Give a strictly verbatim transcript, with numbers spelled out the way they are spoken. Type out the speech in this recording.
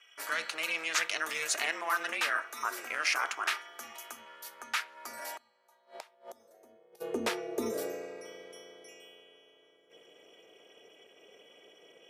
Great Canadian music, interviews, and more in the new year on the Earshot twenty.